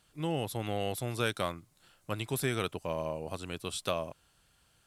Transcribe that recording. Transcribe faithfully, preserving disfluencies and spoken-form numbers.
のその存在感、まあ、ニコ・セーガルとかをはじめとした